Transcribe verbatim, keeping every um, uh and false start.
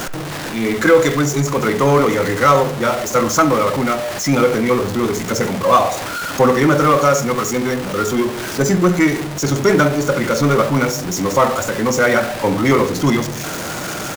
Eh, creo que pues, es contradictorio y arriesgado ya estar usando la vacuna sin haber tenido los estudios de eficacia comprobados. Por lo que yo me atrevo acá, señor presidente, a través suyo, decir pues que se suspendan esta aplicación de vacunas de Sinopharm hasta que no se haya concluido los estudios,